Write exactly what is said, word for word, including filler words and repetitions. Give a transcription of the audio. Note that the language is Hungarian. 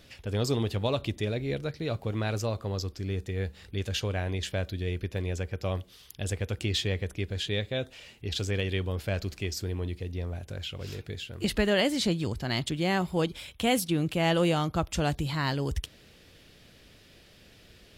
Tehát én azt gondolom, hogy ha valaki tényleg érdekli, akkor már az alkalmazotti léte, léte során is fel tudja építeni ezeket a, ezeket a készségeket, képességeket, és azért egyre jobban fel tud készülni mondjuk egy ilyen váltásra vagy lépésre. És például ez is egy jó tanács, ugye, hogy kezdjünk el olyan kapcsolati hálót